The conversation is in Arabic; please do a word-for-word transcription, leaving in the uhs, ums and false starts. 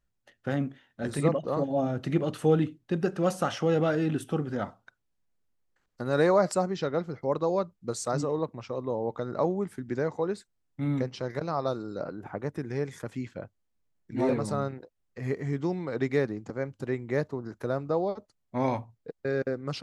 فاهم؟ آه، تجيب بالظبط اه. أطفال، تجيب اطفالي، تبدا توسع شويه بقى ايه الستور بتاعك. انا ليا واحد صاحبي شغال في الحوار دوت، بس عايز اقول لك ما شاء الله هو كان الاول في البدايه خالص كان امم. شغال على ال- الحاجات اللي هي الخفيفه، اللي هي ايوه. مثلا ه- هدوم رجالي، انت فاهم، ترنجات والكلام دوت. اه. آه، ما